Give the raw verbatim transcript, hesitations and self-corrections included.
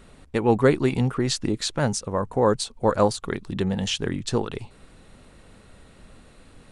It will greatly increase the expense of our courts or else greatly diminish their utility.